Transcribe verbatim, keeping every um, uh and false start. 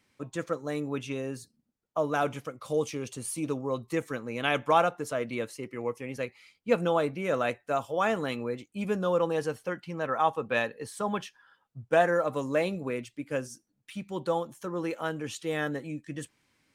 different languages allow different cultures to see the world differently. And I brought up this idea of sapient warfare, and he's like, you have no idea. Like the Hawaiian language, even though it only has a thirteen letter alphabet, is so much better of a language because people don't thoroughly understand that you could just